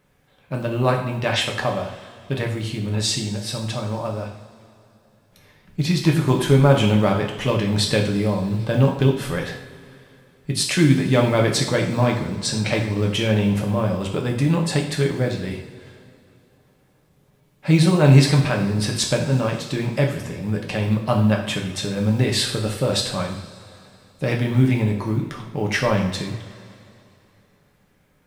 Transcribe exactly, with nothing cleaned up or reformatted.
and the lightning dash for cover that every human has seen at some time or other. It is difficult to imagine a rabbit plodding steadily on. They're not built for it. It's true that young rabbits are great migrants and capable of journeying for miles, but they do not take to it readily. Hazel and his companions had spent the night doing everything that came unnaturally to them, and this for the first time. They had been moving in a group, or trying to.